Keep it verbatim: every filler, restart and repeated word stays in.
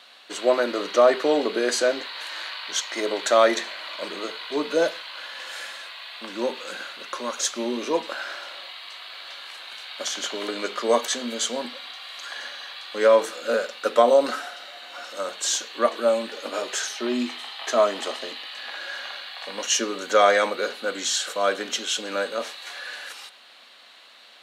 There's one end of the dipole, the base end, just cable tied onto the wood there. We go up, the coax goes up. That's just holding the coax in, this one. We have uh, a ballon that's wrapped round about three times, I think. I'm not sure of the diameter, maybe it's five inches, something like that.